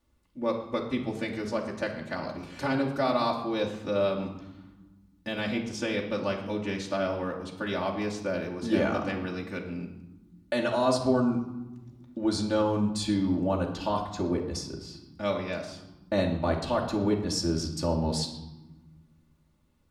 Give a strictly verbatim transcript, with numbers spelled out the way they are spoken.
what what people think is like a technicality. Kind of got off with, um, and I hate to say it, but like O J style, where it was pretty obvious that it was him, yeah. but they really couldn't. And Osborne was known to want to talk to witnesses. Oh, yes. And by talk to witnesses, it's almost